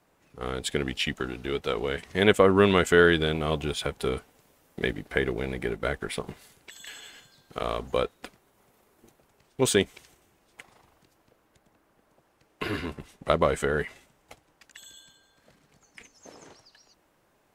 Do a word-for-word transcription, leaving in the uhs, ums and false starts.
Uh, it's going to be cheaper to do it that way. And if I ruin my ferry, then I'll just have to maybe pay to win to get it back or something. Uh, but we'll see. Bye-bye, ferry.